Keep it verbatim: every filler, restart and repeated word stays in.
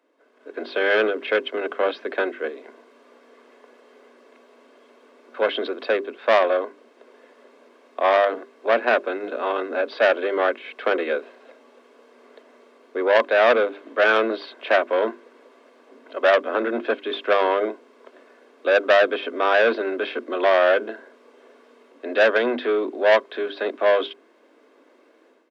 the concern of churchmen across the country. Portions of the tape that follow are what happened on that Saturday, March twentieth. We walked out of Brown's Chapel, about one hundred fifty strong, led by Bishop Myers and Bishop Millard, endeavoring to walk to Saint Paul's